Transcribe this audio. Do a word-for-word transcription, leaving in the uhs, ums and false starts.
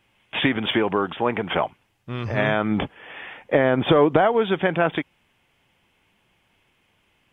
Steven Spielberg's Lincoln film. Mm-hmm. And and so that was a fantastic